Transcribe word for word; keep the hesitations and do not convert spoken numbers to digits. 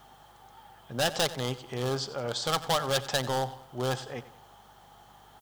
And that technique is a center point rectangle with a